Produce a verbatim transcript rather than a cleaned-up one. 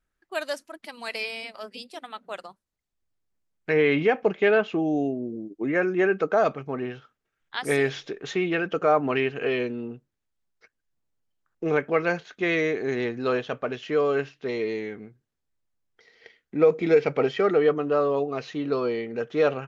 ¿Recuerdas por qué muere Odín? Yo no me acuerdo. Eh, ya porque era su... Ya, ya le tocaba pues morir. ¿Ah, sí? Este, sí, ya le tocaba morir. En... ¿Recuerdas que eh, lo desapareció este... Loki lo desapareció, lo había mandado a un asilo en la Tierra.